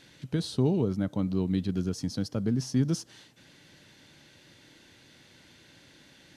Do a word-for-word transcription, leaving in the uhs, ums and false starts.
de pessoas, né, quando medidas assim são estabelecidas.